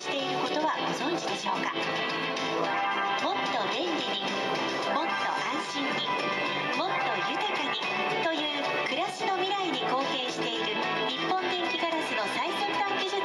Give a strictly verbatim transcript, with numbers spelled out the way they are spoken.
していることはご存知でしょうか。もっと便利に、もっと安心に、もっと豊かにという暮らしの未来に貢献している日本電気ガラスの最先端技術